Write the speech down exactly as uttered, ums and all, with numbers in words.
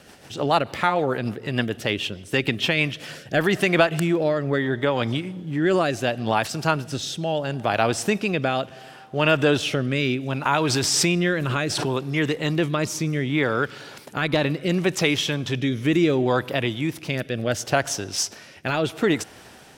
There's a lot of power in, in invitations. They can change everything about who you are and where you're going. You, you realize that in life. Sometimes it's a small invite. I was thinking about one of those for me when I was a senior in high school. Near the end of my senior year, I got an invitation to do video work at a youth camp in West Texas. And I was pretty excited.